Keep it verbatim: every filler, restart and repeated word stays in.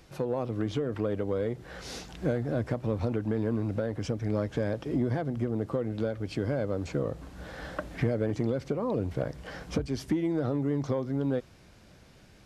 A lot of reserve laid away, a, a couple of hundred million in the bank or something like that. You haven't given according to that which you have, I'm sure. If you have anything left at all, in fact, such as feeding the hungry and clothing the naked.